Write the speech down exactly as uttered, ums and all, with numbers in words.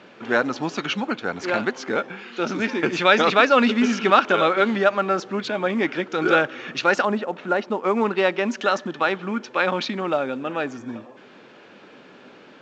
werden. Das musste geschmuggelt werden. Das ist ja kein Witz, gell? Das ist richtig. Ich weiß, ich weiß auch nicht, wie sie es gemacht haben, aber irgendwie hat man das Blut scheinbar hingekriegt. Und ja. äh, ich weiß auch nicht, ob vielleicht noch irgendwo ein Reagenzglas mit Weihblut bei Hoshino lagert. Man weiß es nicht.